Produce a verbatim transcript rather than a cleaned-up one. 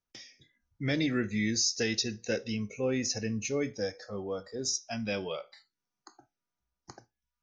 Many reviews stated that the employees had enjoyed their co-workers and their work.